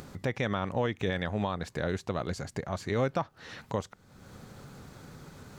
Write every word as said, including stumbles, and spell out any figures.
tekemään oikein ja humaanisti ja ystävällisesti asioita, koska